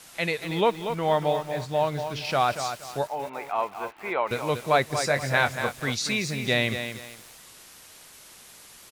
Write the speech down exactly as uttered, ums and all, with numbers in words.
and it looked normal as long as the shots were only of the field. It looked like the second half of a preseason game.